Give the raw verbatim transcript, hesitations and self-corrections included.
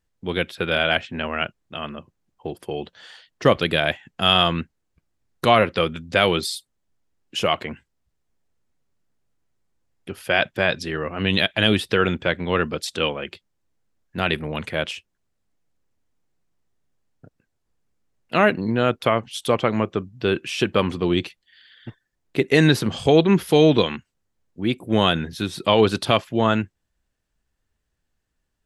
we'll get to that. Actually, no, we're not on the whole fold. Drop the guy. Um, Goddard, though, that was shocking. The fat, fat zero. I mean, I know he's third in the pecking order, but still, like, not even one catch. All right, no, talk, stop talking about the, the shit bums of the week. Get into some Hold'em Fold'em. Week one. This is always a tough one.